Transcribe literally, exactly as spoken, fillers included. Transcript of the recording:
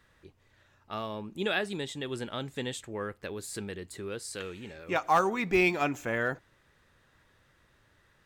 Um, you know, as you mentioned, it was an unfinished work that was submitted to us, so, you know. Yeah, are we being unfair?